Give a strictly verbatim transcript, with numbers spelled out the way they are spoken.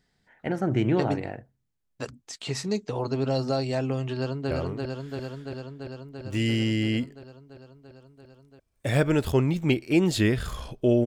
En azından Ya deniyorlar bir yani. de- kesinlikle orada biraz daha yerli oyuncuların da Di hebben het gewoon niet meer in zich om